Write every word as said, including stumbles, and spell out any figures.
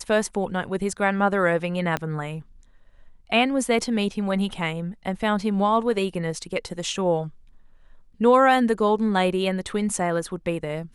first fortnight with his grandmother Irving in Avonlea. Anne was there to meet him when he came, and found him wild with eagerness to get to the shore. Nora and the Golden Lady and the twin sailors would be there,